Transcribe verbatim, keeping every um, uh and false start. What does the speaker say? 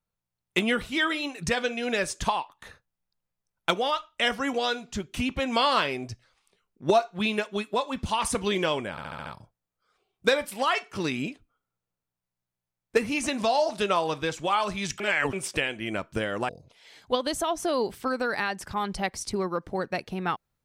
and you're hearing Devin Nunes talk, I want everyone to keep in mind what we know, we, what we possibly know now. That it's likely that he's involved in all of this while he's standing up there. Like, well, this also further adds context to a report that came out